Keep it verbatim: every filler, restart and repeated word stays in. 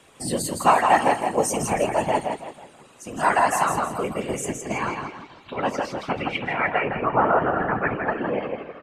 जो सिंघाड़ा है वो सिंघाड़े का है, सिंघाड़ा शाम को भी ले सकते हैं। थोड़ा सा सूखा बीच में आटा लगाना पड़ेगा।